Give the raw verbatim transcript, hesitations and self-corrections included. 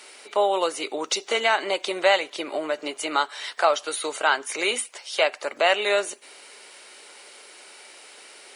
po ulozi učitelja nekim velikim umetnicima kao što su Franz Liszt, Hector Berlioz,